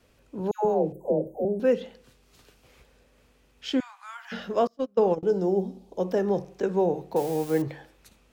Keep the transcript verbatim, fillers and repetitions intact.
Walkover. Sjugul var så dårlig nå at jeg måtte våke over den.